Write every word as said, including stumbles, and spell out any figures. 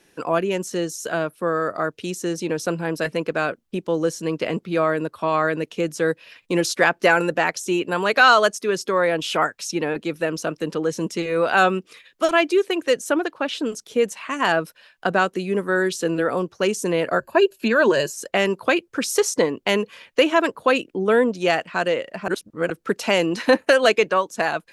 audiences uh, for our pieces. You know, sometimes I think about people listening to N P R in the car and the kids are, you know, strapped down in the back seat. And I'm like, oh, let's do a story on sharks, you know, give them something to listen to. Um, but I do think that some of the questions kids have about the universe and their own place in it are quite fearless and quite persistent. And they haven't quite learned yet how to how to sort of pretend like adults have.